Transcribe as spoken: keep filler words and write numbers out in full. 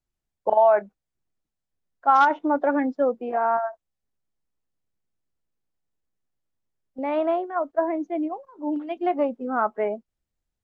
God, काश मैं उत्तराखंड से होती यार। नहीं नहीं, मैं उत्तराखंड से नहीं हूँ, मैं घूमने के लिए गई थी वहां पे।